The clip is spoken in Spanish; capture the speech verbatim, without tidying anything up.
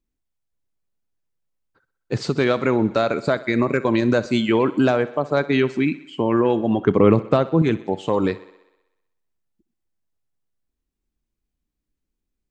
Eso te iba a preguntar, o sea, ¿qué nos recomienda así? Yo la vez pasada que yo fui, solo como que probé los tacos y el pozole.